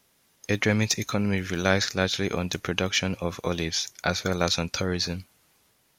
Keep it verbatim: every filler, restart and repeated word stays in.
Edremit's economy relies largely on the production of olives, as well as on tourism.